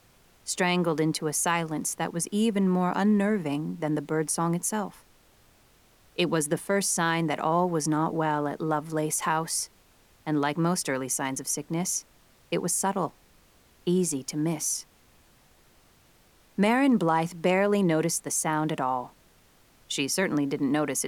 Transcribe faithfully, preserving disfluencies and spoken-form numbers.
strangled into a silence that was even more unnerving than the birdsong itself. It was the first sign that all was not well at Lovelace House, and like most early signs of sickness, it was subtle, easy to miss. Merrin Blythe barely noticed the sound at all. She certainly didn't notice